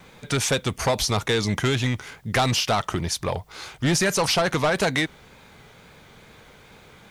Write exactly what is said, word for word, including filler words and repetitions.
Fette, fette Props nach Gelsenkirchen, ganz stark Königsblau. Wie es jetzt auf Schalke weitergeht,